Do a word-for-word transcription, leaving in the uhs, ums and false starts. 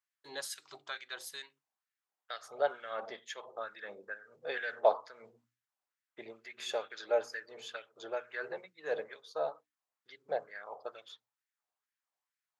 Ne sıklıkta gidersin? Aslında nadir, çok nadiren giderim. Öyle baktım, bilindik şarkıcılar, sevdiğim şarkıcılar geldi mi giderim. Yoksa gitmem ya o kadar.